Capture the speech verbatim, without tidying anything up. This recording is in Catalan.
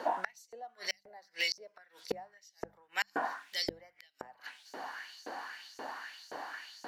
Va ser la moderna església parroquial de Sant Romà de Lloret de Mar.